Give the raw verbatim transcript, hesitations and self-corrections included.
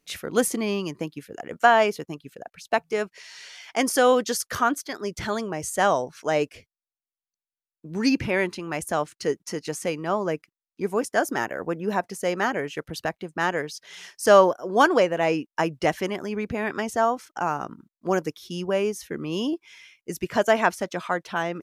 for listening, and thank you for that advice, or thank you for that perspective. And so just constantly telling myself, like reparenting myself to to just say, no, like your voice does matter. What you have to say matters. Your perspective matters. So one way that I I definitely reparent myself, um, one of the key ways for me, is because I have such a hard time